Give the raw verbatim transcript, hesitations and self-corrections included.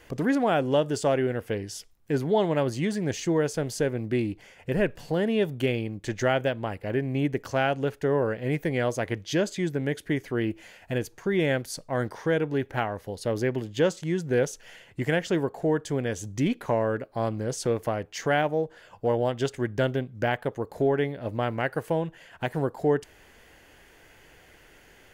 But the reason why I love this audio interface is, one, when I was using the Shure S M seven B, it had plenty of gain to drive that mic. I didn't need the cloud lifter or anything else. I could just use the Mix P three, and its preamps are incredibly powerful. So I was able to just use this. You can actually record to an S D card on this. So if I travel or I want just redundant backup recording of my microphone, I can record.